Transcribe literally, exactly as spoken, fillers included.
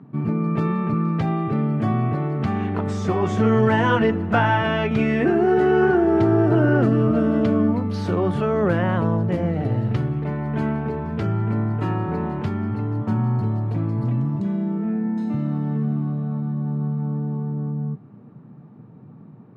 I'm so surrounded by you, I'm so surrounded.